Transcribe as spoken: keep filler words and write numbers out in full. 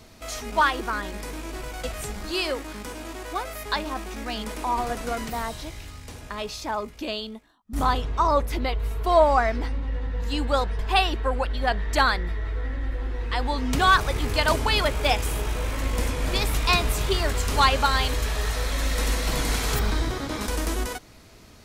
Trivine, it's you! Once I have drained all of your magic, I shall gain my ultimate form! You will pay for what you have done! I will not let you get away with this! This ends here, Trivine!